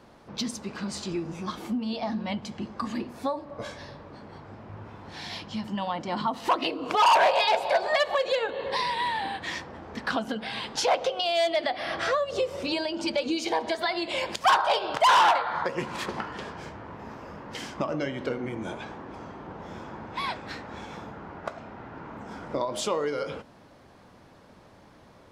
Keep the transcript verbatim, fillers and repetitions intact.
Just because you love me and meant to be grateful? You have no idea how fucking boring it is to live with you! The constant checking in and the how are you feeling today? You should have just let me fucking die! Hey. No, I know you don't mean that. No, I'm sorry that...